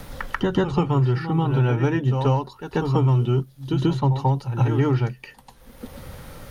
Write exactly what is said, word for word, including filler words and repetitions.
quatre-vingt-deux chemin de la Vallée du Tordre, quatre-vingt-deux, deux cent trente à Léojac